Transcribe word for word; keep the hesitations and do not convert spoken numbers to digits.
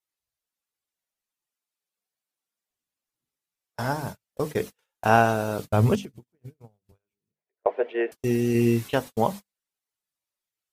Ah, ok. Euh, bah moi j'ai beaucoup aimé mon voyage. En fait j'ai été quatre mois